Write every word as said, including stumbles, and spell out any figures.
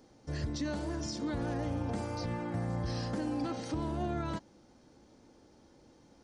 just right. And before